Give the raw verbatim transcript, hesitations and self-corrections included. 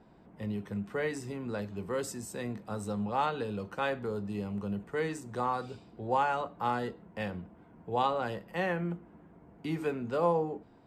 And you can praise him like the verse is saying, Azamra le'elokai be'odi. I'm going to praise God while I am. While I am, even though